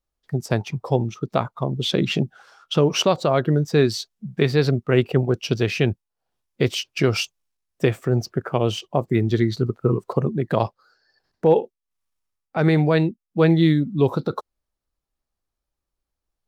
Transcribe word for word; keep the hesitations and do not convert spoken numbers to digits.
contention comes with that conversation. So Slot's argument is this isn't breaking with tradition. It's just different because of the injuries Liverpool have currently got. But I mean, when when you look at the